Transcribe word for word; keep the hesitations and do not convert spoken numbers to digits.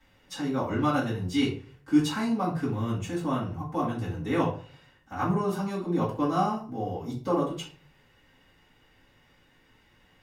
차이가 얼마나 되는지 그 차익만큼은 최소한 확보하면 되는데요. 아무런 상여금이 없거나 뭐 있더라도